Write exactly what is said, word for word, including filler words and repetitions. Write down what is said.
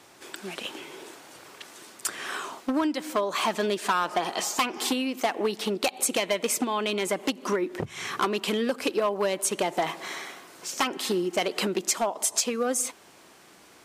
Ready. Wonderful Heavenly Father, thank you that we can get together this morning as a big group and we can look at your word together. Thank you that it can be taught to us.